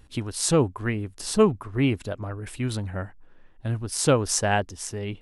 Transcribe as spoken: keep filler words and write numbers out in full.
He was so grieved, so grieved at my refusing her, and it was so sad to see.